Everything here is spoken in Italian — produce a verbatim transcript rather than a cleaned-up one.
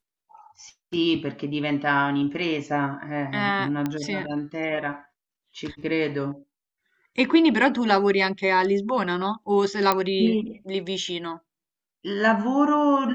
Sì, perché diventa un'impresa, eh, Eh, una sì. giornata intera, ci credo. E quindi però tu lavori anche a Lisbona, no? O se lavori Sì, lì vicino? lavoro